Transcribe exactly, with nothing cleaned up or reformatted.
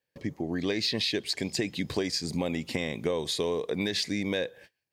People, relationships can take you places money can't go. So initially met